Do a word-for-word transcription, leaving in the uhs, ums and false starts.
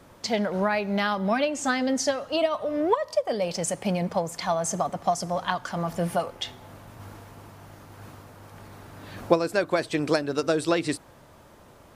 Right now. Morning, Simon. So, you know, what do the latest opinion polls tell us about the possible outcome of the vote? Well, there's no question, Glenda, that those latest